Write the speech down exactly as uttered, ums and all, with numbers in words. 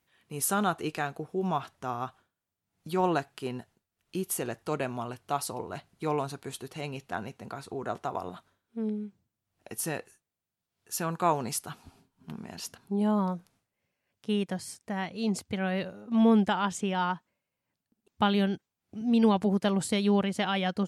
niin sanat ikään kuin humahtaa jollekin itselle todemmalle tasolle, jolloin sä pystyt hengittämään niiden kanssa uudella tavalla. Mm. Et se, se on kaunista mun mielestä. Joo, kiitos. Tämä inspiroi monta asiaa. Paljon minua puhutellut se juuri se ajatus